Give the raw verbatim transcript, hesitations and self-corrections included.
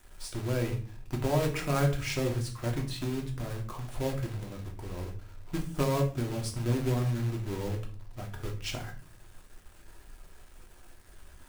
It's the way. The boy tried to show his gratitude by comforting the little girl, who thought there was no one in the world like her Jack.